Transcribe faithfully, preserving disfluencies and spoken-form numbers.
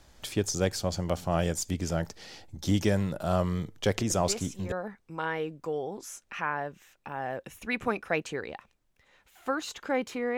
vier zu sechs aus dem Bafar jetzt, wie gesagt, gegen ähm, Jack Lisowski. This year, my goals have uh, three-point criteria. First criteria